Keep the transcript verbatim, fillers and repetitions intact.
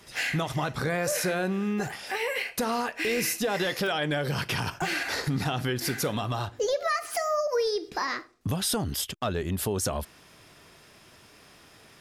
Nochmal pressen. Da ist ja der kleine Racker. Na, willst du zur Mama? Lieber so, lieber. Was sonst? Alle Infos auf